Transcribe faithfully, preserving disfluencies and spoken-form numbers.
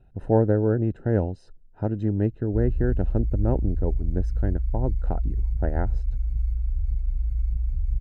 Before there were any trails, how did you make your way here to hunt the mountain goat when this kind of fog caught you? I asked.